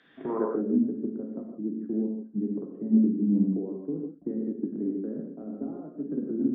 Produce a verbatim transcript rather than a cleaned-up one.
che rappresenta circa șaptezeci și opt la sută din importuri, ceea ce se trece, dar se reprezintă